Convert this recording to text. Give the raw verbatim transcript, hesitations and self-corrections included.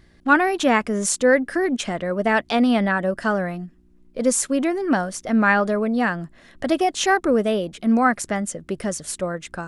Monterey Jack is a stirred curd cheddar without any annatto coloring. It is sweeter than most and milder when young, but it gets sharper with age and more expensive because of storage costs.